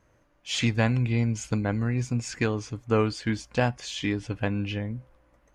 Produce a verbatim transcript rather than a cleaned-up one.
She then gains the memories and skills of those whose deaths she is avenging.